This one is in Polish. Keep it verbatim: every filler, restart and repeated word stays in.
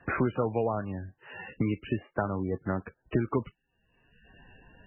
Słyszał wołanie. Nie przystanął jednak, tylko